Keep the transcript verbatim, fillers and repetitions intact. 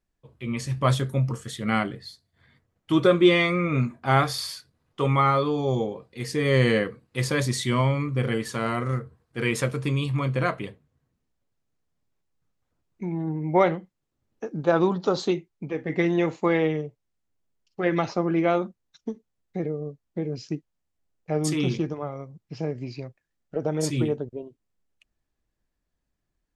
en ese espacio con profesionales. ¿Tú también has tomado ese, esa decisión de revisar, de revisarte a ti mismo en terapia? Mm, Bueno, de adulto sí, de pequeño fue, fue más obligado, pero, pero sí, de adulto sí he Sí, tomado esa decisión, pero también fui de sí. pequeño.